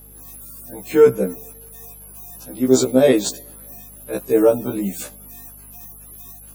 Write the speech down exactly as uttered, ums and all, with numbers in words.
and cured them. And he was amazed at their unbelief.